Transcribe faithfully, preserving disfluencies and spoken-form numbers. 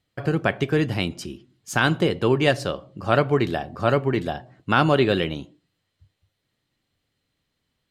ବାଟରୁ ପାଟିକରି ଧାଇଁଛି, "ସାଆନ୍ତେ ଦୌଡ଼ି ଆସ, ଘର ବୁଡ଼ିଲା, ଘର ବୁଡ଼ିଲା, ମା ମରିଗଲେଣି ।"